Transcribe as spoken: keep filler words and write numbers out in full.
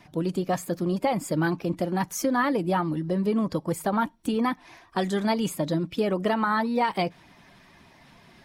politica statunitense ma anche internazionale. Diamo il benvenuto questa mattina al giornalista Giampiero Gramaglia.